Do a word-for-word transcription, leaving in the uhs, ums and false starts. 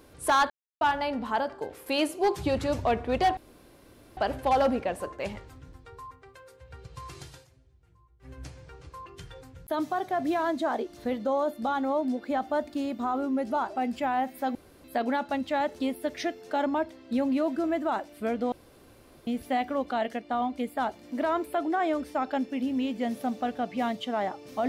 साथ ही are nine Bharat को Facebook, YouTube और ट्विटर पर फॉलो भी कर सकते हैं। संपर्क अभियान जारी। फिरदौस बानो मुखिया पद के भावी उम्मीदवार। पंचायत सगुना पंचायत के शिक्षित, कर्मठ एवं योग्य उम्मीदवार फिरदौस सैकड़ों कार्यकर्ताओं के साथ ग्राम सगुना एवं साकन पीढ़ी में जनसंपर्क अभियान चलाया और